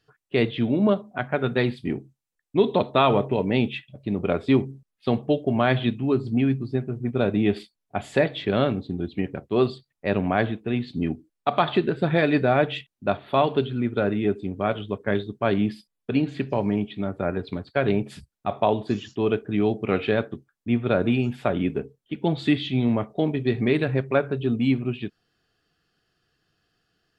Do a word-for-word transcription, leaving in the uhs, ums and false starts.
que é de uma a cada dez mil. No total, atualmente, aqui no Brasil, são pouco mais de duas mil e duzentas livrarias. Há sete anos, em dois mil e quatorze, eram mais de três mil. A partir dessa realidade, da falta de livrarias em vários locais do país, principalmente nas áreas mais carentes, a Paulus Editora criou o projeto Livraria em Saída, que consiste em uma Kombi vermelha repleta de livros de